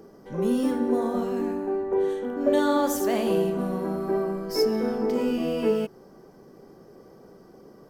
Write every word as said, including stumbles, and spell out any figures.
Mi amor, nos vemos un día.